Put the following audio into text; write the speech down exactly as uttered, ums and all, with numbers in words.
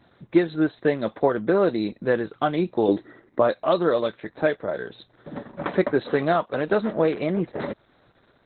gives this thing a portability that is unequaled by other electric typewriters. Pick this thing up, and it doesn't weigh anything.